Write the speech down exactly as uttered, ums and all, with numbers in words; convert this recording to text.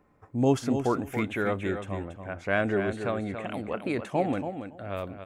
most important feature of the atonement. Pastor Andrew was telling you kind of what the atonement um,